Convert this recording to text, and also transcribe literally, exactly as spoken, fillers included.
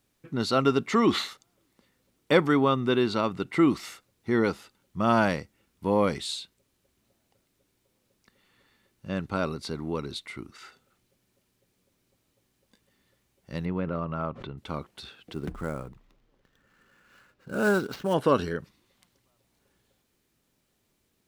witness unto the truth. Every one that is of the truth heareth my voice. And Pilate said, What is truth? And he went on out and talked to the crowd. Uh, a small thought here.